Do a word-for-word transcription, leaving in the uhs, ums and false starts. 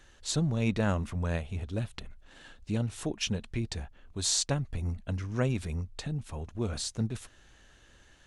Some way down from where he had left him, the unfortunate Peter was stamping and raving tenfold worse than before.